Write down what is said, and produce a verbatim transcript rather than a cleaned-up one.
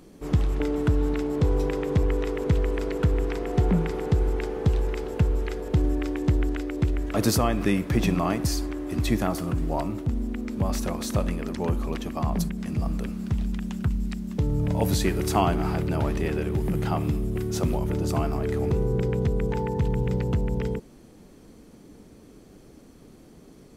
I designed the Pigeon Lights in two thousand one whilst I was studying at the Royal College of Art in London. Obviously at the time I had no idea that it would become somewhat of a design icon.